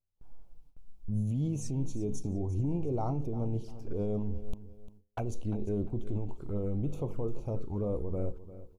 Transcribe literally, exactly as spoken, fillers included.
wie sind sie jetzt wohin gelangt, wenn man nicht ähm, alles ge äh, gut genug äh, mitverfolgt hat oder, oder